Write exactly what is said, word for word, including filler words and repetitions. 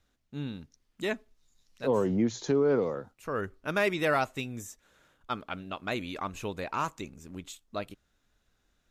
Mm. Yeah. That's or used to it, or... True. And maybe there are things... I'm, I'm not maybe, I'm sure there are things which, like,